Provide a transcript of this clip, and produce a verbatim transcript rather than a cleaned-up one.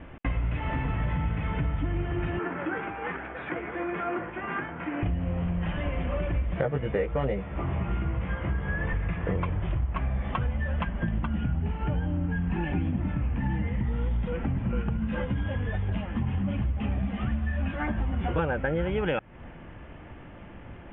Dapat detector nih. Bang, nak tanya lagi boleh?